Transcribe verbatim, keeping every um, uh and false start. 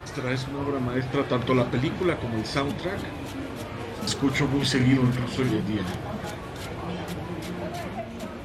Es una obra maestra, tanto la película como el soundtrack. Escucho muy seguido, incluso hoy en día.